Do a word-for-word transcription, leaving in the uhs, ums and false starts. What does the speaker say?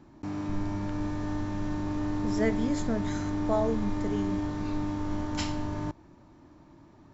зависнуть в палм три